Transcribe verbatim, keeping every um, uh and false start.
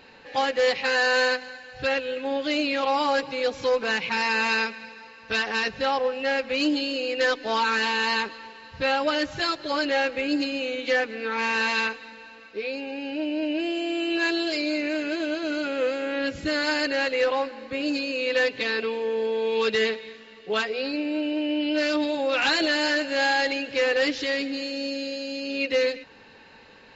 قدحا فالمغيرات صبحا فأثرن به نقعا فوسطن به جمعا إن الإنسان لربه لكنود وإنه على ذلك لشهيد